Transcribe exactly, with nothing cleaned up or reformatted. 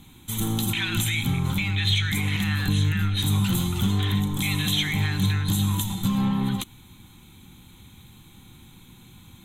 Because the industry has no soul. Industry has no soul.